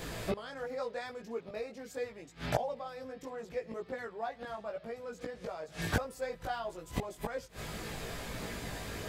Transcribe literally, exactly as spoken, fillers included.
Minor hail damage with major savings. All of our inventory is getting repaired right now by the Painless Tint guys. Come save thousands plus fresh